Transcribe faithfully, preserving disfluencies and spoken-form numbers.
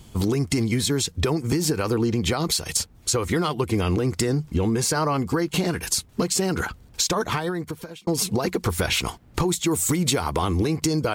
LinkedIn users don't visit other leading job sites. So if you're not looking on LinkedIn, you'll miss out on great candidates like Sandra. Start hiring professionals like a professional. Post your free job on linkedin dot